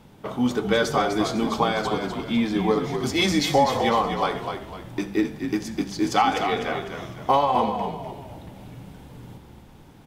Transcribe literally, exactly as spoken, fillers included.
Who's the best out of this new class? Whether it's easy, whether because easy's far beyond. Like, it, it, it's it's it's out of here. Um.